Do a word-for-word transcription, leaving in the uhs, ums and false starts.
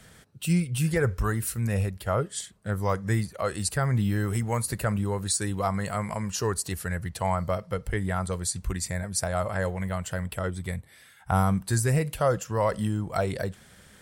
Do you do you get a brief from their head coach of like these? Oh, he's coming to you. He wants to come to you. Obviously, I mean, I'm, I'm sure it's different every time. But but Peter Yarns obviously put his hand up and say, oh, "Hey, I want to go and train with Cobes again." Um, does the head coach write you a, a